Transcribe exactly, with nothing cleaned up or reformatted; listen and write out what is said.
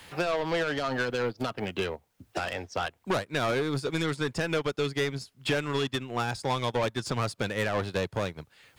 Well, when we were younger, there was nothing to do uh, inside. Right. No, it was. I mean, there was Nintendo, but those games generally didn't last long. Although I did somehow spend eight hours a day playing them.